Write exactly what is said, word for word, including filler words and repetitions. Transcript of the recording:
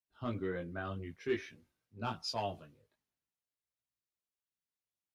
hunger and malnutrition, not solving it.